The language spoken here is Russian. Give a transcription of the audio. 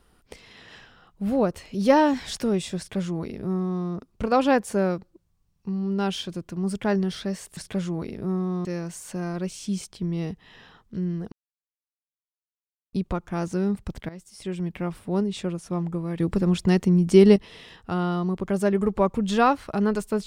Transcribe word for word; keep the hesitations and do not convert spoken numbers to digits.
Вот, я что еще скажу? Продолжается наш этот музыкальный шествие, скажу, с российскими и показываем в подкасте «Сережа Микрофон». Еще раз вам говорю, потому что на этой неделе мы показали группу Акуджав. Она достаточно